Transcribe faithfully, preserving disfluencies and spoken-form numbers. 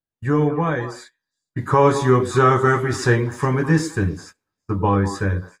"You are wise, because you observe everything from a distance," the boy said.